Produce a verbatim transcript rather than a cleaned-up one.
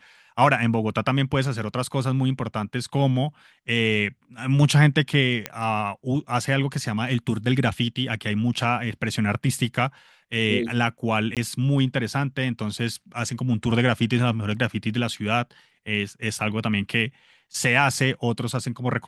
Ahora, en Bogotá también puedes hacer otras cosas muy importantes como eh, hay mucha gente que uh, u- hace algo que se llama el Tour del Graffiti. Aquí hay mucha expresión artística, eh, Sí. la cual es muy interesante. Entonces hacen como un tour de grafitis, a los mejores grafitis de la ciudad. Es, es algo también que se hace. Otros hacen como